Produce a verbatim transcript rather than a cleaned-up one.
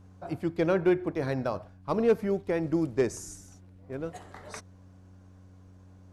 If you cannot do it, put your hand down. How many of you can do this? You know?